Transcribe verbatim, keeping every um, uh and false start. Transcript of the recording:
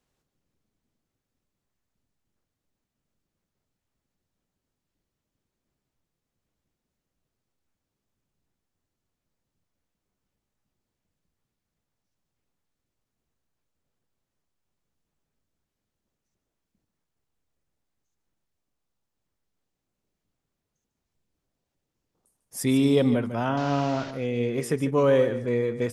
Sí, en verdad, eh, ese tipo de, de- de